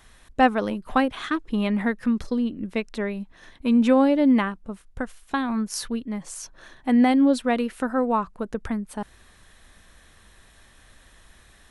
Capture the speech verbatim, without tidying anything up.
Beverly, quite happy in her complete victory, enjoyed a nap of profound sweetness, and then was ready for her walk with the princess.